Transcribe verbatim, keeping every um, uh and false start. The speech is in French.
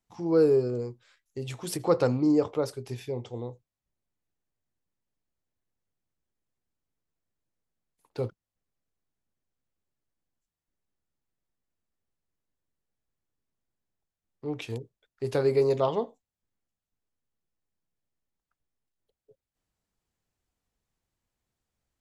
Du coup, ouais, euh, et du coup, c'est quoi ta meilleure place que t'aies fait en tournoi? Top. Ok. Et t'avais gagné de l'argent?